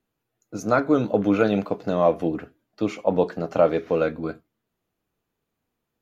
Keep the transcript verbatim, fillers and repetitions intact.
"Z nagłym oburzeniem kopnęła wór, tuż obok na trawie poległy."